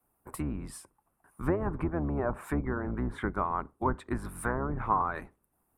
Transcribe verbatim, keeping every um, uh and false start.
They have given me a figure in this regard which is very high.